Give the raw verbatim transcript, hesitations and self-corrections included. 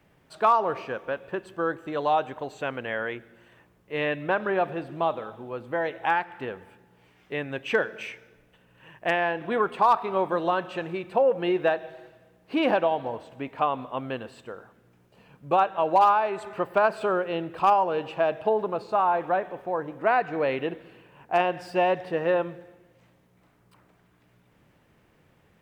scholarship at Pittsburgh Theological Seminary in memory of his mother, who was very active in the church. And we were talking over lunch, and he told me that he had almost become a minister. But a wise professor in college had pulled him aside right before he graduated and said to him,